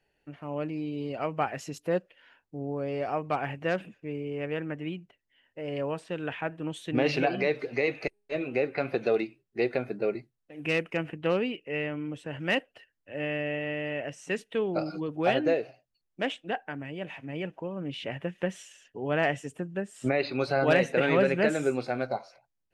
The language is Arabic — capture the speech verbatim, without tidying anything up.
من حوالي أربع أسيستات وأربع أهداف في ريال مدريد. آه، وصل لحد نص ماشي. لا، النهائي. جايب جايب كام جايب كام في الدوري جايب كام في الدوري جايب كام في الدوري؟ آه، مساهمات، آه، أسيست أه، وجوان. اهداف. ماشي. لا، ما هي الح... ما هي الكورة مش أهداف بس ولا أسيستات بس ماشي، ولا مساهمات. تمام، يبقى استحواذ نتكلم بس. بالمساهمات احسن.